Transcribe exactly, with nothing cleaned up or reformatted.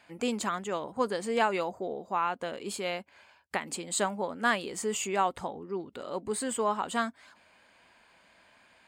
稳定长久或者是要有火花的一些感情生活，那也是需要投入的，而不是说好像